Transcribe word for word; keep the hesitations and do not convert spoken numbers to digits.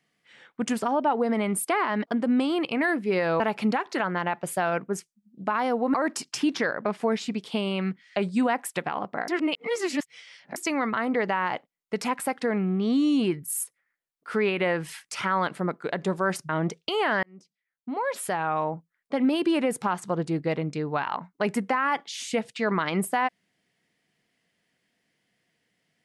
which was all about women in STEM. And the main interview that I conducted on that episode was by a woman art teacher before she became a U X developer. This is just an interesting reminder that the tech sector needs creative talent from a, a diverse background, and more so, that maybe it is possible to do good and do well. Like, did that shift your mindset?